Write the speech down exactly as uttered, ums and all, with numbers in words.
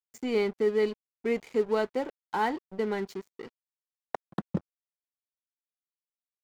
presidente del Bridgewater All de Manchester.